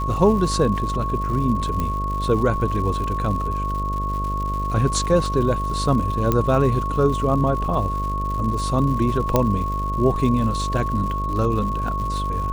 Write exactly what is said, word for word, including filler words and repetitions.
The whole descent is like a dream to me, so rapidly was it accomplished. I had scarcely left the summit ere the valley had closed round my path, and the sun beat upon me, walking in a stagnant lowland atmosphere.